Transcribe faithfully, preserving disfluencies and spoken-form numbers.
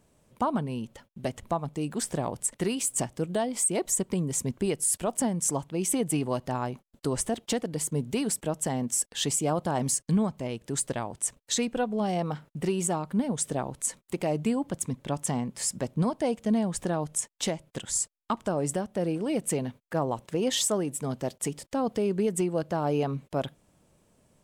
pamanīta, bet pamatīgi uztrauc trīs ceturdaļas, jeb septiņdesmit pieci procenti Latvijas iedzīvotāju. Tostarp četrdesmit divi procenti šis jautājums noteikti uztrauc. Šī problēma drīzāk neuztrauc tikai divpadsmit procentus, bet noteikti neuztrauc četrus. Aptaujas dati arī liecina, ka latvieši, salīdzinot ar citu tautību iedzīvotājiem, par